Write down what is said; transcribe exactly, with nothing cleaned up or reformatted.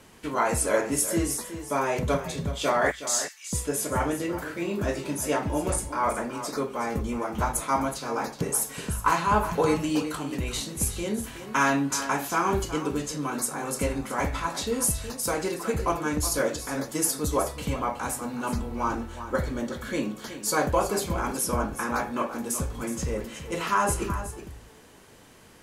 moisturizer. This is by Doctor Jart. It's the Ceramidin cream. As you can see, I'm almost out. I need to go buy a new one. That's how much I like this. I have oily combination skin, and I found in the winter months I was getting dry patches, so I did a quick online search and this was what came up as the number one recommended cream. So I bought this from Amazon and I've not been disappointed. It has a